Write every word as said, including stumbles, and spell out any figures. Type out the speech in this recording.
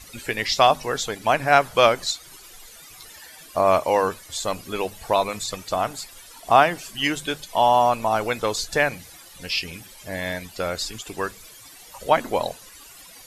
unfinished software, so it might have bugs uh, or some little problems sometimes. I've used it on my Windows ten machine, and uh, seems to work quite well.